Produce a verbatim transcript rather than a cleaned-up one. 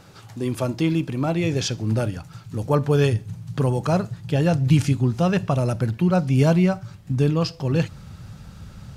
de infantil y primaria y de secundaria, lo cual puede provocar que haya dificultades para la apertura diaria de los colegios.